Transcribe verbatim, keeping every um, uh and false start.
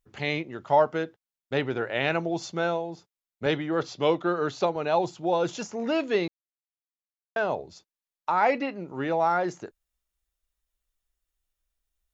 paint, your carpet. Maybe their animal smells. Maybe you're a smoker or someone else was. Just living smells. I didn't realize that